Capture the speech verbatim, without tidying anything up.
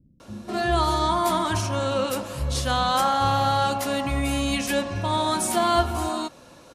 Blanche, chaque nuit je pense à vous.